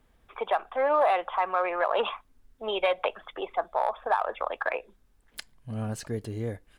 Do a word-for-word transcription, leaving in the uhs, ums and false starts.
to jump through at a time where we really needed things to be simple. So that was really great. Well, that's great to hear.